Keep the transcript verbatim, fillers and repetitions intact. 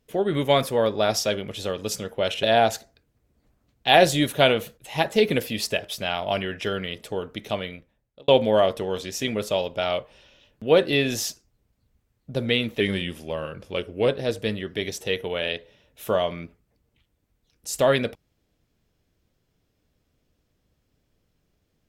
Before we move on to our last segment, which is our listener question, I ask, as you've kind of ha- taken a few steps now on your journey toward becoming a little more outdoorsy, seeing what it's all about, what is the main thing that you've learned? Like, what has been your biggest takeaway from starting the